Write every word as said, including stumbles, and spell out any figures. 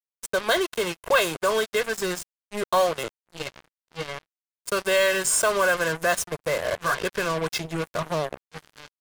the money can equate. The only difference is you own it. Yeah. Yeah. So there is somewhat of an investment there, right, depending on what you do with the home.